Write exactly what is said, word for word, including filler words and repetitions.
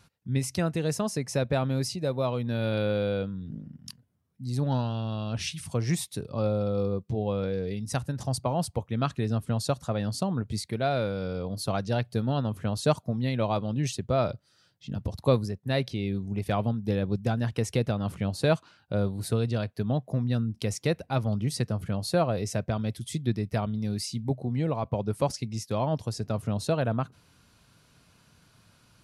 Mais ce qui est intéressant, c'est que ça permet aussi d'avoir une, euh, disons un chiffre juste euh, pour euh, une certaine transparence pour que les marques et les influenceurs travaillent ensemble, puisque là, euh, on saura directement un influenceur combien il aura vendu. Je sais pas, j'ai n'importe quoi. Vous êtes Nike et vous voulez faire vendre de, votre dernière casquette à un influenceur, euh, vous saurez directement combien de casquettes a vendu cet influenceur, et ça permet tout de suite de déterminer aussi beaucoup mieux le rapport de force qui existera entre cet influenceur et la marque.